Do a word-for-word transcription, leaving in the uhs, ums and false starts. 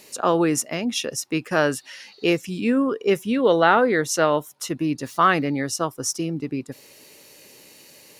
always anxious because if you if you allow yourself to be defined and your self-esteem to be